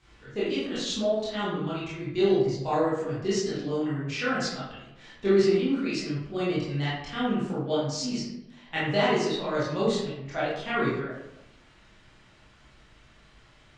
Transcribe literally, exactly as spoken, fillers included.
that if in a small town the money to rebuild is borrowed from a distant loan or insurance company, there is an increase in employment in that town for one season, and that is as far as most men try to carry their